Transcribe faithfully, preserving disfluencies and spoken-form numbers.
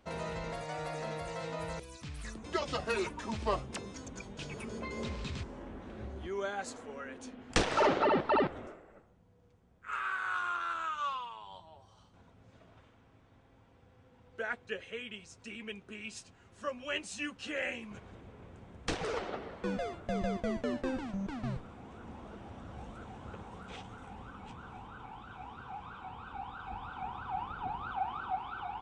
Go to hell, Cooper! You asked for it. Ow! Back to Hades, demon beast, from whence you came!